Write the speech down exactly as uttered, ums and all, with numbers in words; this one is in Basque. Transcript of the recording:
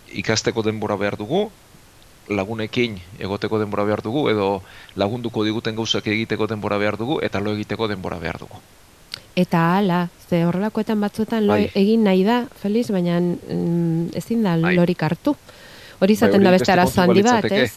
ikasteko denbora behar dugu, lagunekin egoteko denbora behar dugu, edo lagunduko diguten gauzak egiteko denbora behar dugu, eta lo egiteko denbora behar dugu. Eta hala, ze horrelakoetan batzuetan lo egin nahi da, Feliz, baina mm, ezin da lorik hartu. Hori izaten da beste arazo handi bat, ez?